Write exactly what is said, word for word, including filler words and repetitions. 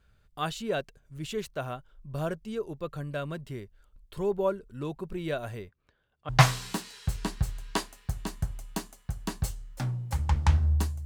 आशियात, विशेषतहा भारतीय उपखंडामध्ये थ्रोबॉल लोकप्रिय आहे.